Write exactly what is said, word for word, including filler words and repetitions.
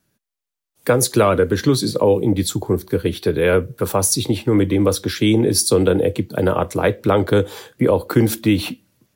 Ganz klar, der Beschluss ist auch in die Zukunft gerichtet. Er befasst sich nicht nur mit dem, was geschehen ist, sondern er gibt eine Art Leitplanke, wie auch künftig